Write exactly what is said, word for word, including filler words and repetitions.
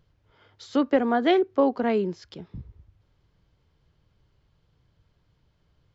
супермодель по украински